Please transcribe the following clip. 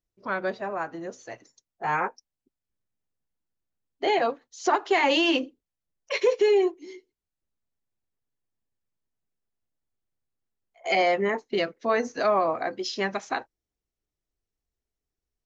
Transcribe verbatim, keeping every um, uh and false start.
com água gelada e deu certo, tá? Deu. Só que aí. É, minha filha, pois, ó, a bichinha tá sabendo.